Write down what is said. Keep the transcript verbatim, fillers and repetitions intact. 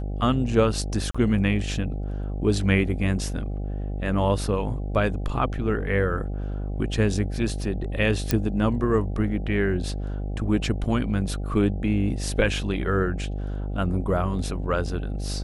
unjust discrimination was made against them, and also by the popular error which has existed as to the number of brigadiers to which appointments could be specially urged on the grounds of residence.